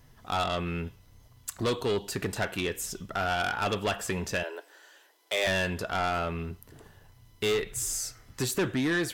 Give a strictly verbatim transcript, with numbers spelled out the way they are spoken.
um, local to Kentucky. It's uh, out of Lexington, and um, it's just their beer is